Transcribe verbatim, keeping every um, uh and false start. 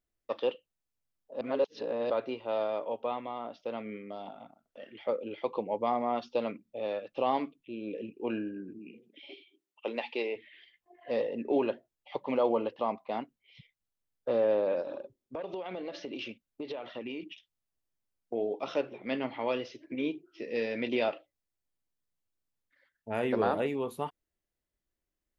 مستقر. ملت بعديها أوباما استلم الحكم، أوباما استلم ترامب، خلينا نحكي الأولى، الحكم الأول لترامب كان برضو عمل نفس الإشي، رجع على الخليج وأخذ منهم حوالي ستمائة مليار. ايوه تمام. ايوه صح.